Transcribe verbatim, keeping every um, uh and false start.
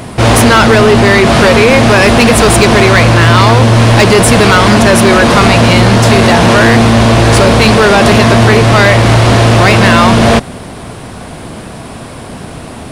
It's not really very pretty, but I think it's supposed to get pretty right now. I did see the mountains as we were coming into Denver, so I think we're about to hit the pretty part right now.